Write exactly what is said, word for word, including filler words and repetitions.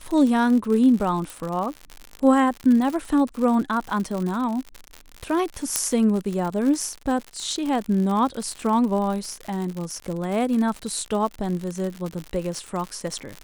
beautiful young green-brown frog, who had never felt grown up until now, tried to sing with the others, but she had not a strong voice and was glad enough to stop and visit with the biggest frog sister.